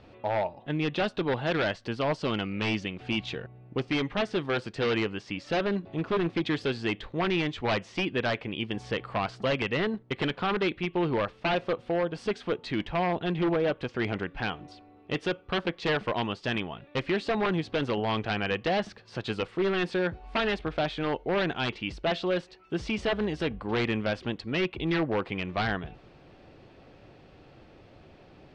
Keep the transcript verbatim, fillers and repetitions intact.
all. And the adjustable headrest is also an amazing feature, with the impressive versatility of the C seven, including features such as a twenty inch wide seat that I can even sit cross-legged in. It can accommodate people who are five foot four to six foot two tall and who weigh up to three hundred pounds. It's a perfect chair for almost anyone. If you're someone who spends a long time at a desk, such as a freelancer, finance professional, or an I T specialist, the C seven is a great investment to make in your working environment.